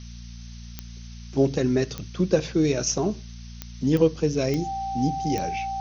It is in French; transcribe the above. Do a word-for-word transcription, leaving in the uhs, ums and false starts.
Vont-elles mettre tout à feu et à sang? Ni représailles, ni pillage.